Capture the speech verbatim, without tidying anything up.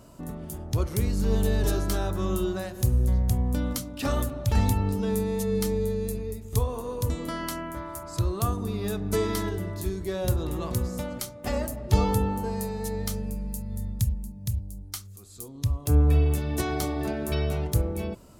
What reason it has never left completely, for so long we have been together, lost and lonely, for so long.